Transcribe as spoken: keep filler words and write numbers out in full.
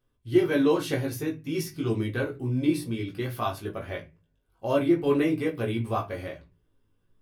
یہ ویلور شہر سے تیس کلومیٹر انیس میل کے فاصلے پر ہے اور یہ پونئی کے قریب واقع ہے۔